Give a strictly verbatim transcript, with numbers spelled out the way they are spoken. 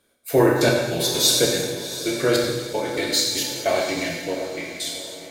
For example, suspend the present law against discharging employees.